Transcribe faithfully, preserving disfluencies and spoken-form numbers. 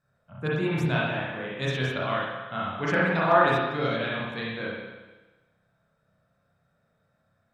The theme's not that great. It's just the art, um, which I mean the art is good. I don't think that